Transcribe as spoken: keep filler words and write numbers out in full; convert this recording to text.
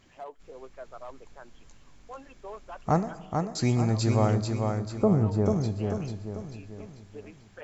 healthcare workers around the country. Only those that... Она, она, сыни надевают, надевают, что мне делать?